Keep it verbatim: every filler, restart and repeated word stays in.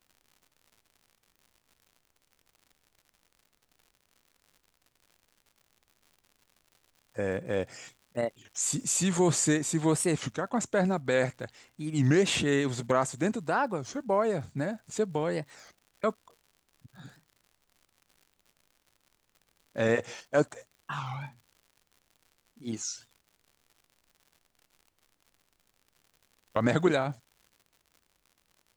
É, é, é, se, se você se você ficar com as pernas abertas e, e mexer os braços dentro d'água, você boia, né? Você boia. É, o- é, é o- ah, isso. Para mergulhar.